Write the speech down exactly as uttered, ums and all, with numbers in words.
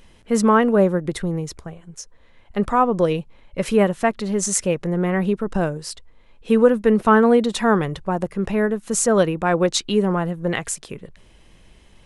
His mind wavered between these plans, and probably, if he had effected his escape in the manner he proposed, he would have been finally determined by the comparative facility by which either might have been executed.